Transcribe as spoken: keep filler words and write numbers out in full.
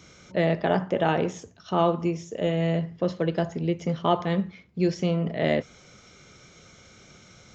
uh, characterize how these uh, phosphoric acid leaching happen using uh,